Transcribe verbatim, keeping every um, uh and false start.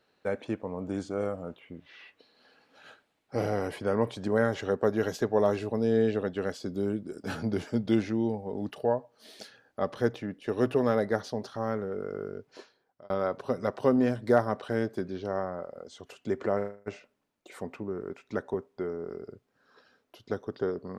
à pied pendant des heures, tu, euh, finalement tu te dis ouais, j'aurais pas dû rester pour la journée, j'aurais dû rester deux, deux, deux jours ou trois. Après tu, tu retournes à la gare centrale, euh, à la, pre- la première gare après, tu es déjà sur toutes les plages qui font tout le, toute la côte, euh, toute la côte euh,